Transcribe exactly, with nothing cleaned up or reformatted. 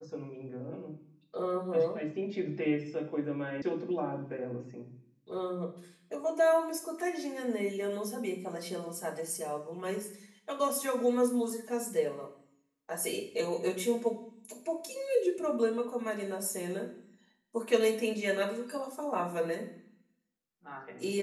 se eu não me engano. Acho que Aham, faz sentido ter essa coisa mais, esse outro lado dela, assim. aham. Eu vou dar uma escutadinha nele. Eu não sabia que ela tinha lançado esse álbum, mas eu gosto de algumas músicas dela. Assim, eu, eu tinha um, pou- um pouquinho de problema com a Marina Sena, porque eu não entendia nada do que ela falava, né? Ah, é.